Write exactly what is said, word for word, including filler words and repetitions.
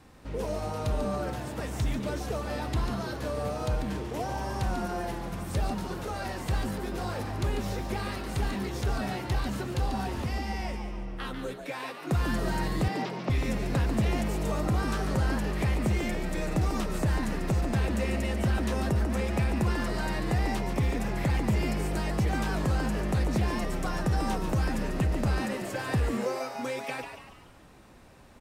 Ой, спасибо, что я молодой. Ой, все плохое за спиной. Мы шагаем за мечтой, айда за мной. Эй, а мы как малолетки, нам детства мало. Хотим вернуться, тут на где нет забот. Мы как малолетки, хотим сначала начать по новой, не париться. Мы как